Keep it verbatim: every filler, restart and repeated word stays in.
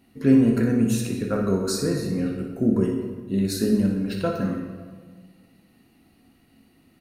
Укрепление экономических и торговых связей между Кубой и Соединенными Штатами